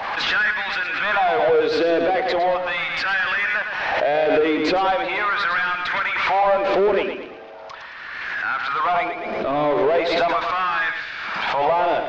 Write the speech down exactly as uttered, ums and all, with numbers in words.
Stables and Velo was uh, back toward the tail end. Uh, the time here is around twenty-four and forty. After the running of race number five for Lana.